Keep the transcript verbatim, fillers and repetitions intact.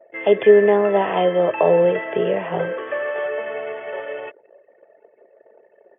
I do know that I will always be your host.